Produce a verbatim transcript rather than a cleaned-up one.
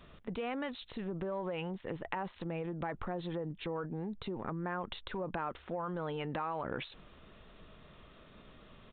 The damage to the buildings is estimated by President Jordan to amount to about four million dollars.